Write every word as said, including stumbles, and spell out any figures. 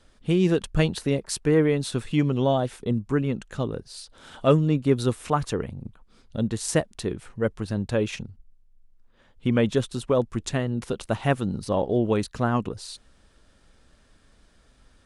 He that paints the experience of human life in brilliant colours only gives a flattering and deceptive representation. He may just as well pretend that the heavens are always cloudless.